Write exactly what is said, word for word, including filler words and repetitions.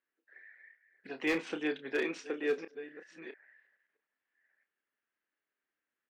Wieder deinstalliert, wieder installiert.